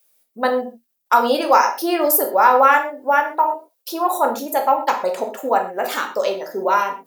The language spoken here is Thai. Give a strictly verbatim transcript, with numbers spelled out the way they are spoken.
มันเอางี้ดีกว่าพี่รู้สึกว่าว่านว่านต้องพี่ว่าคนที่จะต้องกลับไปทบทวนแล้วถามตัวเองอะคือว่าน